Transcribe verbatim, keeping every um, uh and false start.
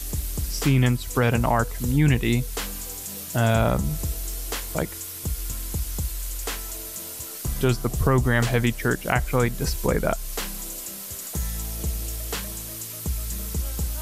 seen and spread in our community. Um, like, does the program Heavy Church actually display that?